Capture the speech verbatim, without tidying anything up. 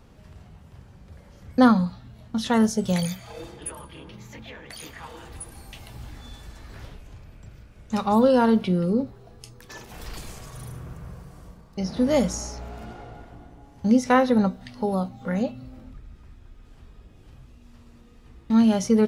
No. Let's try this again. Now all we gotta do is do this. And these guys are gonna pull up, right? Oh yeah, see they're